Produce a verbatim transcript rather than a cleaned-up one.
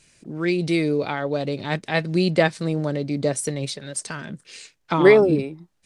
redo our wedding. I, I we definitely want to do destination this time. Um, really?